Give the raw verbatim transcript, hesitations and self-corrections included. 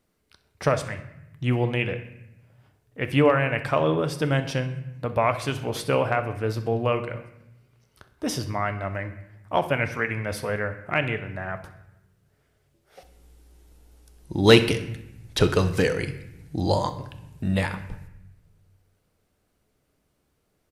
Trust me, you will need it. If you are in a colorless dimension, the boxes will still have a visible logo. This is mind-numbing. I'll finish reading this later. I need a nap. Lakin took a very long nap.